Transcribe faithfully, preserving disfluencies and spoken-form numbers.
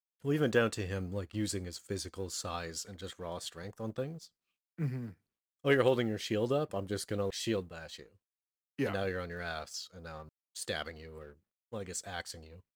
Well, even down to him, like, using his physical size and just raw strength on things. Mhm. "Oh, you're holding your shield up? I'm just gonna shield bash you." And Yeah. now you're on your ass, and now I'm stabbing you or, well, I guess, axing you.